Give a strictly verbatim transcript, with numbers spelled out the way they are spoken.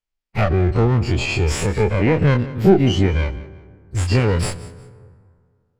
aby połączyć się z F O jeden W I jeden z dziełem